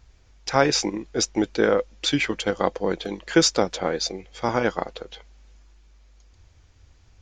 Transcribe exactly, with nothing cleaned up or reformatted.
Tyson ist mit der Psychotherapeutin Christa Tyson verheiratet.